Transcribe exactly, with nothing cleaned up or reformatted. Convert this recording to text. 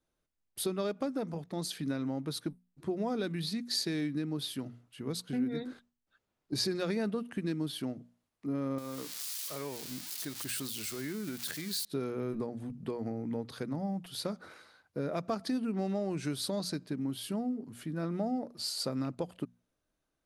Ça n'aurait pas d'importance finalement, parce que pour moi, la musique, c'est une émotion. Tu vois ce que je veux dire? Mhm. Ce n'est rien d'autre qu'une émotion. Euh, alors, quelque chose de joyeux, de triste, euh, d'envou- d'en- d'entraînant, tout ça. Euh, à partir du moment où je sens cette émotion, finalement, ça n'importe